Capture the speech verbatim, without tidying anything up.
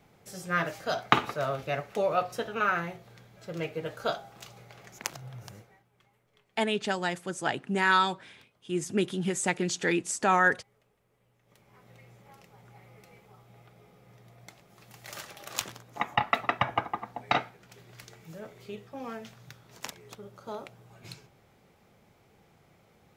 This is not a cup, so you gotta pour up to the line to make it a cup. N H L life was like. Now he's making his second straight start. Yep, keep pouring to the cup.